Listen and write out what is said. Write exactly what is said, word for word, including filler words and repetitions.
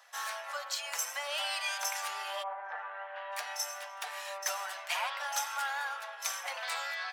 but you made it clear. Gonna pack 'em up and put